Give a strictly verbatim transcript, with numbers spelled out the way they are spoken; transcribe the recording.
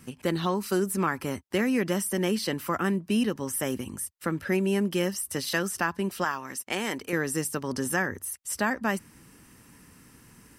than Whole Foods Market. They're your destination for unbeatable savings, from premium gifts to show-stopping flowers and irresistible desserts. Start by